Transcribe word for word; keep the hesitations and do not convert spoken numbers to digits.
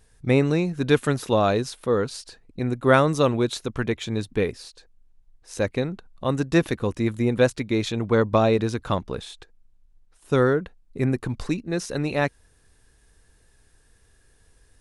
Mainly, the difference lies, first, in the grounds on which the prediction is based. Second, on the difficulty of the investigation whereby it is accomplished. Third, in the completeness and the accuracy